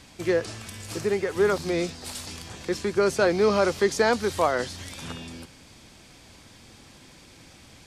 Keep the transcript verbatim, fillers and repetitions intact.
Get, it didn't get rid of me. It's because I knew how to fix amplifiers.